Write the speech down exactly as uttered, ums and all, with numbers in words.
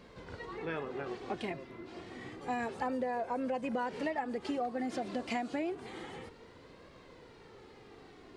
Okay. Uh, I'm the I'm Radhi Bartlett. I'm the key organizer of the campaign.